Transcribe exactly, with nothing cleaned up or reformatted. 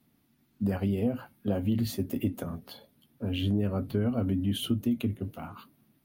Derrière, la ville s'était éteinte, un générateur avait dû sauter quelque part.